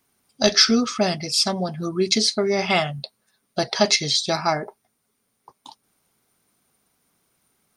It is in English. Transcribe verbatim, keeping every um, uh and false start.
A true friend is someone who reaches for your hand, but touches your heart.